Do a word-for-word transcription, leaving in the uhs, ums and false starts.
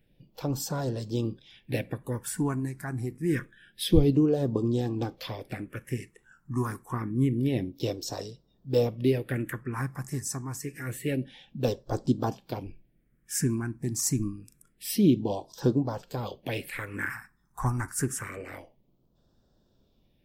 ทั้งชายและหญิงได้ประกอบส่วนในการเฮ็ดเวียกช่วยดูแลเบิ่งแยงนักข่าวต่างประเทศด้วยความยิ้มแย้มแจ่มใสแบบเดียวกันกับหลายประเทศสมาชิกอาเซียนได้ปฏิบัติกันซึ่งมันเป็นสิ่งที่บอกถึงบาทเก้าไปทางหน้าของนักศึกษาเรา